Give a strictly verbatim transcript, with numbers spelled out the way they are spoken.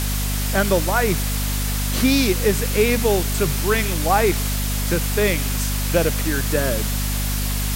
and the life. He is able to bring life to things that appear dead.